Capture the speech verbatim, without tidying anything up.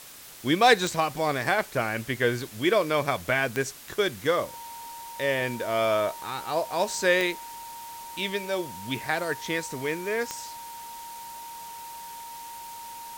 We might just hop on at halftime because we don't know how bad this could go. And uh, I'll, I'll say, even though we had our chance to win this,